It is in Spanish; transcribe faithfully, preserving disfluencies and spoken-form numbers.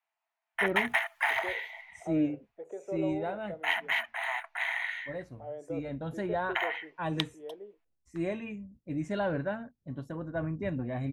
Pero si, es que si dan por eso, ver, si entonces ya si, al si, Eli, si Eli dice la verdad, entonces vos te estás mintiendo, ya es